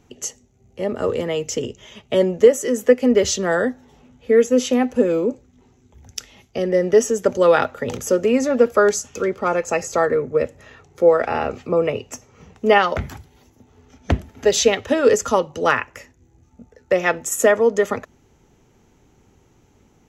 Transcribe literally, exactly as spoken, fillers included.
M O N A T. And this is the conditioner. Here's the shampoo. And then this is the blowout cream. So these are the first three products I started with for uh, Monat. Now, the shampoo is called Black. They have several different